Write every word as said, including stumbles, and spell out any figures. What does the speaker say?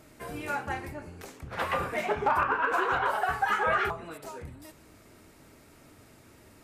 See you outside because... Okay.